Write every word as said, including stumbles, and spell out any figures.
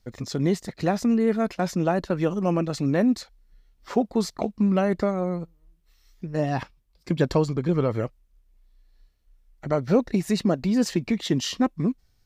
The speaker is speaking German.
Zunächst der Klassenlehrer, Klassenleiter, wie auch immer man das nennt, Fokusgruppenleiter, äh, es gibt ja tausend Begriffe dafür. Aber wirklich sich mal dieses Figürchen schnappen